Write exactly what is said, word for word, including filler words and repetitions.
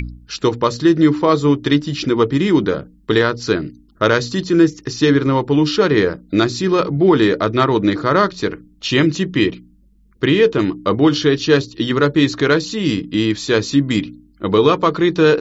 что в последнюю фазу третичного периода, плеоцен, растительность северного полушария носила более однородный характер, чем теперь. При этом большая часть европейской России и вся Сибирь была покрыта